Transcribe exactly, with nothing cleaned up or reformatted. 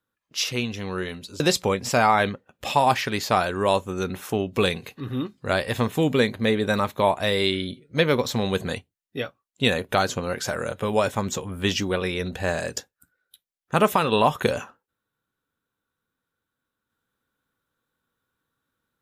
changing rooms. At this point, say I'm partially sighted rather than full blink, mm-hmm. right? If I'm full blink, maybe then I've got a, maybe I've got someone with me. Yeah. You know, guide swimmer, et cetera. But what if I'm sort of visually impaired? How do I find a locker?